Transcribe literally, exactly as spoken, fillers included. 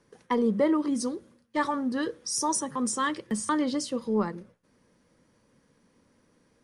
Allée Bel Horizon, quarante-deux, cent cinquante-cinq à Saint-Léger-sur-Roanne